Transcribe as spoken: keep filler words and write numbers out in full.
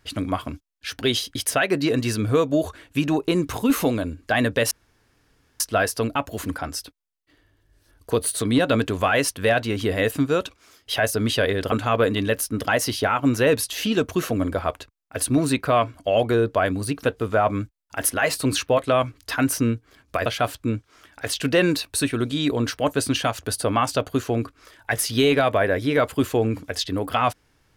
Rechnung machen. Sprich, ich zeige dir in diesem Hörbuch, wie du in Prüfungen deine Bestleistung abrufen kannst. Kurz zu mir, damit du weißt, wer dir hier helfen wird. Ich heiße Michael und habe in den letzten dreißig Jahren selbst viele Prüfungen gehabt. Als Musiker, Orgel bei Musikwettbewerben, als Leistungssportler, Tanzen, bei Meisterschaften, als Student Psychologie und Sportwissenschaft bis zur Masterprüfung, als Jäger bei der Jägerprüfung, als Stenograf,